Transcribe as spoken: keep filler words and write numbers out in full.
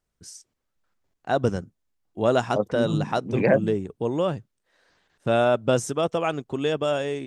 بس ابدا، ولا حتى اصلا لحد بجد. الكليه والله. فبس بقى طبعا الكليه بقى ايه